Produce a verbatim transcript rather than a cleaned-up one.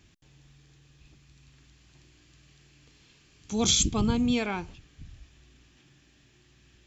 порш панамера